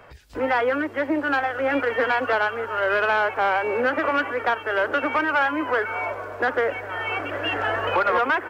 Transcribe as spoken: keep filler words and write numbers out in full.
Mira, yo, me, yo siento una alegría impresionante ahora mismo, de verdad, o sea, no sé cómo explicártelo. Esto supone para mí, pues, no sé, bueno, lo más